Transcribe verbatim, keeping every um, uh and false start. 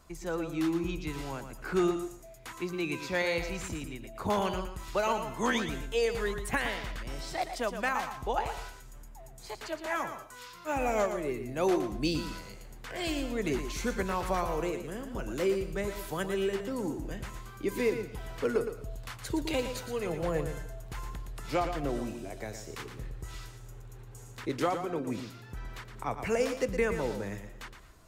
It's O U, he just wanted to cook. This nigga trash, he sitting in the corner. But I'm green every time, man. Shut your mouth, boy. Shut your mouth. Y'all already know me, man. I ain't really tripping off all that, man. I'm a laid back, funny little dude, man. You feel me? But look, two K twenty-one dropping a week, like I said, man. It dropping a week. I played the demo, man.